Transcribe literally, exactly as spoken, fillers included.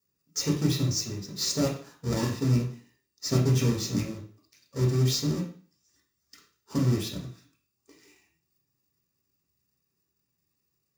take yourself seriously. Stop laughing, stop rejoicing over your sin. Humble yourself.